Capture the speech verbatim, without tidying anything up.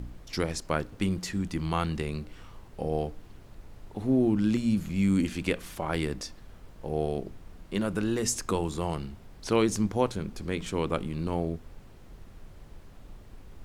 stressed by being too demanding, or who will leave you if you get fired, or, you know, the list goes on. So it's important to make sure that you know